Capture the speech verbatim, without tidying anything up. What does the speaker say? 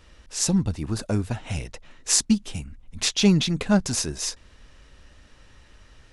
Somebody was overhead, speaking, exchanging courtesies.